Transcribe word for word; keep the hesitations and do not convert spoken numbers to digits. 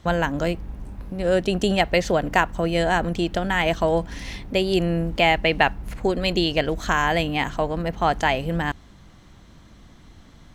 วันหลังก็เออจริงๆอย่าไปสวนกลับเขาเยอะอะบางทีเจ้านายเขาได้ยินแกไปแบบพูดไม่ดีกับลูกค้าอะไรเงี้ยเขาก็ไม่พอใจขึ้นมา